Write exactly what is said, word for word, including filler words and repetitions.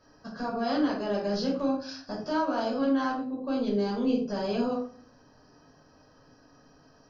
Akaba yanagaragaje ko atabayeho nabi kuko nyina yamwitayeho.